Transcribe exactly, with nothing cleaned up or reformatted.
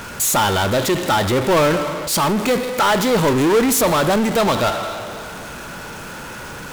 सालादाचें ताजेपण सामकें ताजे हवेवरी समाधान दिता म्हाका.